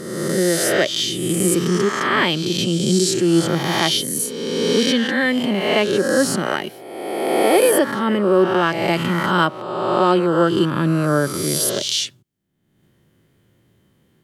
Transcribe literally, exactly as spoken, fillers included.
switch in time to change industries or passions, which in turn can affect your personal life. What is a common roadblock that can come up while you're working on your career switch?